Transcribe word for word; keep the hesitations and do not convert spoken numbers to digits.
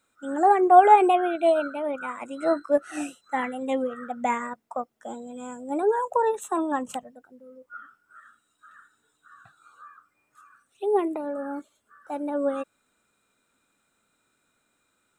നിങ്ങൾ കണ്ടോളൂ എൻ്റെ വീട് എൻ്റെ വീട് അധികമൊക്കെ ഇതാണ് എൻ്റെ വീടിൻ്റെ ബാക്കൊക്കെ അങ്ങനെ അങ്ങനെ ഞാൻ കുറേ സ്ഥലം കാണിച്ചിട്ടുണ്ട്. കണ്ടോളൂ കണ്ടോളൂ തന്നെ വീട്.